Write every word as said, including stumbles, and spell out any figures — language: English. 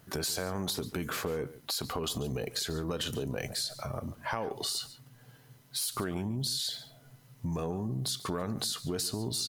the sounds that Bigfoot supposedly makes or allegedly makes. Um, howls, screams, moans, grunts, whistles,